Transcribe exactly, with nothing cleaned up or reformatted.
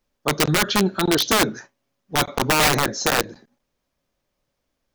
But the merchant understood what the boy had said.